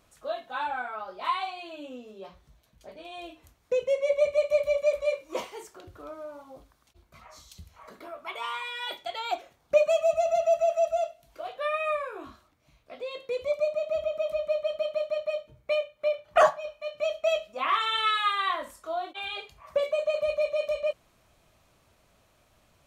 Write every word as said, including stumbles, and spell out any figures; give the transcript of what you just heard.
Good girl. Yay. Ready? Beep, beep, beep, beep, beep, beep, beep, beep. Yes, good girl. Touch. Good girl. Ready? Steady. Beep, beep, beep, beep, beep, beep, beep, beep. Good girl. Ready? Beep, beep, beep, beep, beep, beep, beep, beep, beep, beep, beep, beep, beep, beep, beep, beep, beep, beep. Yes, good. Beep, beep, beep, beep, beep, beep, beep.